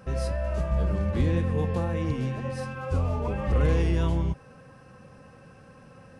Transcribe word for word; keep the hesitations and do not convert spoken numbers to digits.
En un viejo país compré a un